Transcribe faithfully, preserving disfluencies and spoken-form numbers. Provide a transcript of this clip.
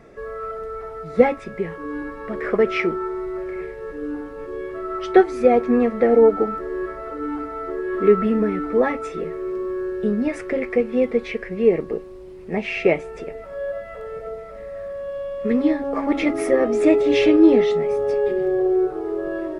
Я тебя подхвачу. Что взять мне в дорогу? Любимое платье и несколько веточек вербы на счастье. Мне хочется взять еще нежность,